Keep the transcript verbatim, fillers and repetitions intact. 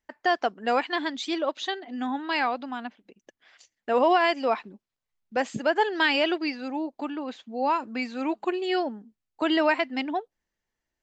حتى طب لو احنا هنشيل اوبشن ان هم يقعدوا معانا في البيت، لو هو قاعد لوحده بس بدل ما عياله بيزوروه كل اسبوع بيزوروه كل يوم، كل واحد منهم